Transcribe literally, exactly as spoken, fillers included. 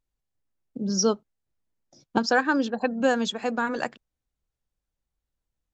بالظبط. انا بصراحه مش بحب مش بحب اعمل اكل